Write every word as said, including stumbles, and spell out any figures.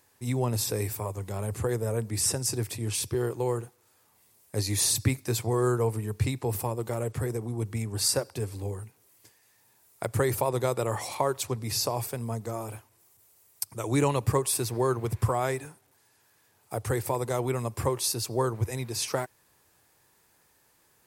you want to say, Father God. I pray that I'd be sensitive to your Spirit, Lord. As you speak this word over your people, Father God, I pray that we would be receptive, Lord. I pray, Father God, that our hearts would be softened, my God. That we don't approach this word with pride. I pray, Father God, we don't approach this word with any distraction.